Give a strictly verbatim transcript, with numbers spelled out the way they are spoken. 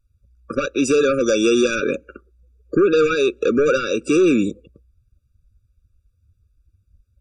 faɗɗi seeɗo ko gam yeyyaɓe kuuɗe wayi e boɗa e keewi